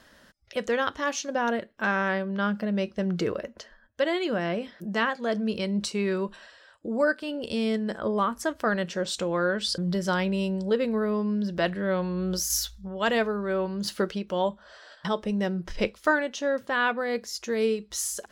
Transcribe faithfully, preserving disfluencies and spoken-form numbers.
If they're not passionate about it, I'm not going to make them do it. But anyway, that led me into working in lots of furniture stores, designing living rooms, bedrooms, whatever rooms for people, helping them pick furniture, fabrics, drapes,